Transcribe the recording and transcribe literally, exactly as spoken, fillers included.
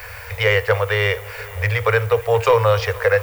याच्यामध्ये दिल्लीपर्यंत पोहोचवणं, शेतकऱ्यांच्या